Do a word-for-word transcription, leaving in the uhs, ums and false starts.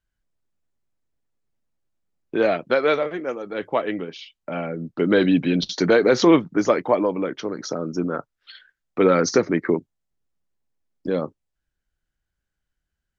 Yeah, they're, they're, I think they're they're quite English, um, but maybe you'd be interested. They're, they're sort of there's like quite a lot of electronic sounds in there, but uh, it's definitely cool. Yeah.